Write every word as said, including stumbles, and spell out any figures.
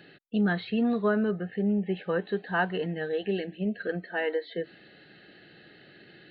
Die Maschinenräume befinden sich heutzutage in der Regel im hinteren Teil des Schiffs.